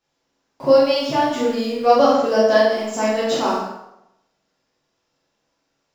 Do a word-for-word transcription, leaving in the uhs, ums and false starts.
Koh Mui Hiang Julie Robert Fullerton and Simon Chua